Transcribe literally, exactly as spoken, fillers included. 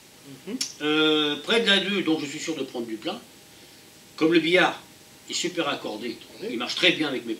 Mmh. Euh, près de la deux, donc je suis sûr de prendre du plein. Comme le billard est super accordé, il marche très bien avec mes